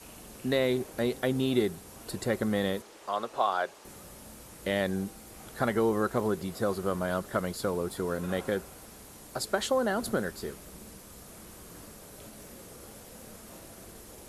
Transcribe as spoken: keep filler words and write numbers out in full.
Nay, I, I needed to take a minute on the pod and kind of go over a couple of details about my upcoming solo tour and make a, a special announcement or two.